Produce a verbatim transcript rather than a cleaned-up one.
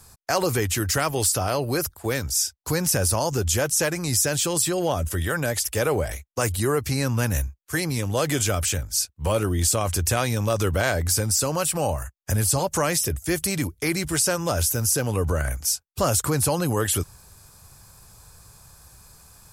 Elevate your travel style with Quince. Quince has all the jet-setting essentials you'll want for your next getaway, like European linen, premium luggage options, buttery soft Italian leather bags, and so much more. And it's all priced at fifty to eighty percent less than similar brands. Plus, Quince only works with...